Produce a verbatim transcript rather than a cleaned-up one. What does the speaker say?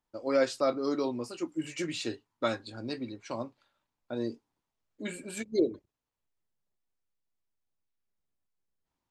Yani o yaşlarda öyle olmasa çok üzücü bir şey bence. Hani ne bileyim şu an hani üz üzülüyorum.